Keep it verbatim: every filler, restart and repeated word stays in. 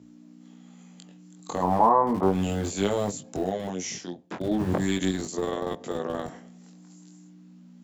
команда нельзя с помощью пульверизатора